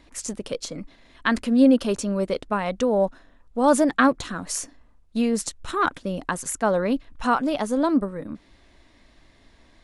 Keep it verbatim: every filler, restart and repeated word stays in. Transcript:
next to the kitchen, and communicating with it by a door, was an outhouse, used partly as a scullery, partly as a lumber room.